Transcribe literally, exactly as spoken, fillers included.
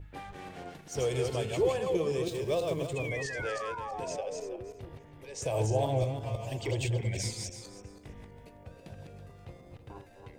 So it is my joy and privilege to welcome you to our midst today, Minister Awang. Thank you for joining us.